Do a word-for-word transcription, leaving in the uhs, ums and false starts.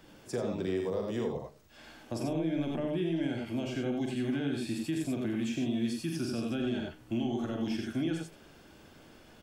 Андрея Воробьева. Основными направлениями в нашей работе являлись, естественно, привлечение инвестиций, создание новых рабочих мест,